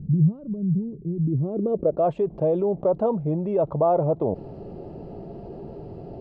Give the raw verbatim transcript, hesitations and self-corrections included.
બિહાર બંધુ એ બિહારમાં પ્રકાશિત થયેલું પ્રથમ હિન્દી અખબાર હતું.